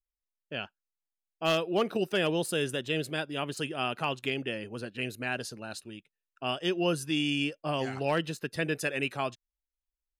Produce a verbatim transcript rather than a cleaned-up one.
Yeah. Uh, one cool thing I will say is that James Matt, the obviously uh, College Game Day was at James Madison last week. Uh, it was the uh, yeah. largest attendance at any college